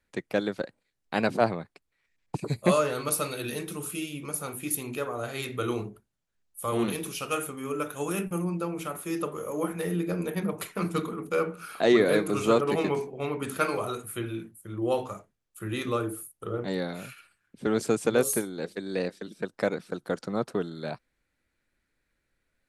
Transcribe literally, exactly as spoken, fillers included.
تتكلم في... انا فاهمك. اه يعني مثلا الانترو فيه مثلا فيه سنجاب على هيئه بالون، امم. فالانترو شغال فبيقول لك هو ايه البالون ده ومش عارف ايه، طب هو احنا ايه اللي جابنا هنا والكلام ده كله فاهم. ايوه ايوه والانترو شغال بالظبط وهم كده. وهم بيتخانقوا على في ال... في الواقع، في الريل لايف تمام. ايوه في المسلسلات بس ال... في ال... في ال... في, الكر... في الكرتونات وال...